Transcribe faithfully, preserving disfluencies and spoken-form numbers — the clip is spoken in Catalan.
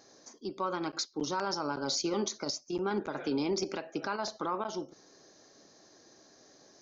i poden exposar les al·legacions que estimen pertinents i practicar les proves oportunes.